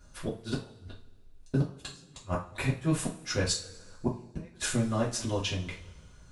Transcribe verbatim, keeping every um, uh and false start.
came to a fortress, where he begged for a night's lodging.